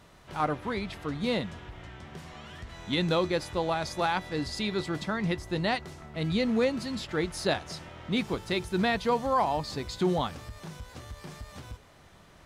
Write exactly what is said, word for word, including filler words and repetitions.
Out of reach for Yin. Yin, though, gets the last laugh as Siva's return hits the net, and Yin wins in straight sets. Neequa takes the match overall six to one.